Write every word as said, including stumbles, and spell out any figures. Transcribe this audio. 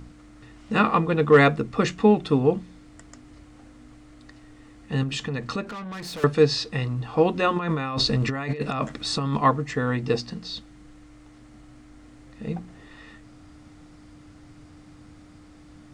Now I'm going to grab the push-pull tool, and I'm just going to click on my surface and hold down my mouse and drag it up some arbitrary distance. Okay.